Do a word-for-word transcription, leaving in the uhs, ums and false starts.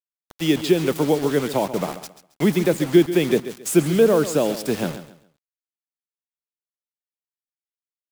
the agenda for what we're going to talk about. We think that's a good thing, to submit ourselves to him.